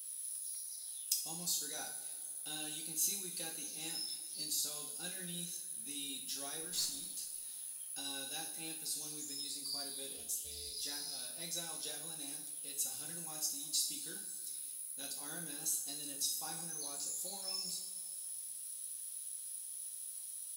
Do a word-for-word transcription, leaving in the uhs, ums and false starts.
Almost forgot. Uh, you can see we've got the amp installed underneath the driver seat. Uh, that amp is one we've been using quite a bit. It's a ja uh, Exile Javelin amp. It's one hundred watts to each speaker. That's R M S. And then it's five hundred watts at four ohms,